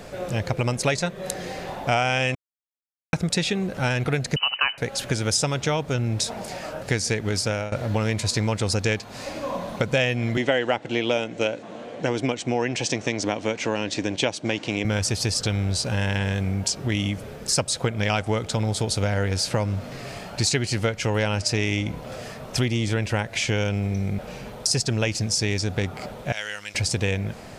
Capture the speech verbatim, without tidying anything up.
a couple of months later. And mathematician and got into graphics because of a summer job and because it was uh, one of the interesting modules I did. But then we very rapidly learned that there was much more interesting things about virtual reality than just making immersive systems, and we subsequently I've worked on all sorts of areas from distributed virtual reality, three D user interaction, system latency is a big area I'm interested in.